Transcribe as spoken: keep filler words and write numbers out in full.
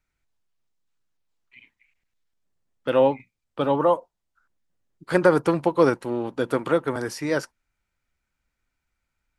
Pero, pero, bro, cuéntame tú un poco de tu, de tu empleo que me decías.